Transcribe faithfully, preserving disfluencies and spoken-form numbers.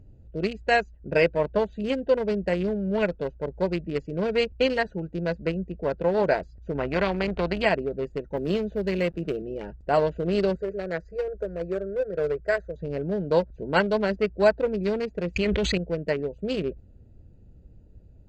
Turistas reportó ciento noventa y uno muertos por COVID diecinueve en las últimas veinticuatro horas, su mayor aumento diario desde el comienzo de la epidemia. Estados Unidos es la nación con mayor número de casos en el mundo, sumando más de cuatro millones trescientos cincuenta y dos mil.